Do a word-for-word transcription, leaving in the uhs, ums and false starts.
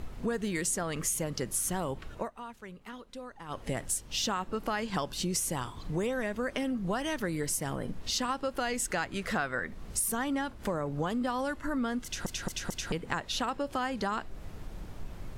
Whether you're selling scented soap or offering outdoor outfits, Shopify helps you sell. Wherever and whatever you're selling, Shopify's got you covered. Sign up for a one dollar per month trial tr- tr- tr- at Shopify dot com.